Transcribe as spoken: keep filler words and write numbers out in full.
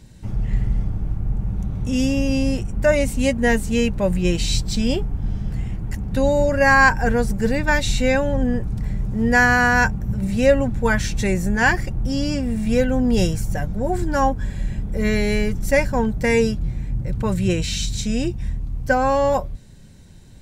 I to jest jedna z jej powieści, która rozgrywa się na wielu płaszczyznach i w wielu miejscach. Główną cechą tej powieści to